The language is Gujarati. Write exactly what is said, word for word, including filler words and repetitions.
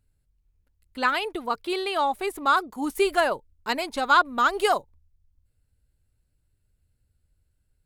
ક્લાયન્ટ વકીલની ઓફિસમાં ઘૂસી ગયો અને જવાબ માંગ્યો!